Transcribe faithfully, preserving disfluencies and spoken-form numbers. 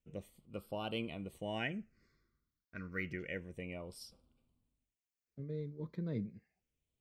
the the fighting and the flying, and redo everything else. I mean, what can they?